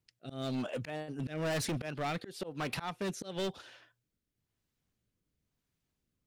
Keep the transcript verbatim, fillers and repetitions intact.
Um, Ben, then we're asking Ben Braunecker. So my confidence level.